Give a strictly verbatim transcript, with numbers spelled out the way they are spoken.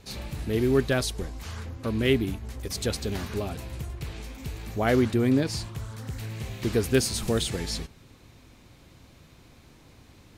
Maybe we're desperate, or maybe it's just in our blood. Why are we doing this? Because this is horse racing.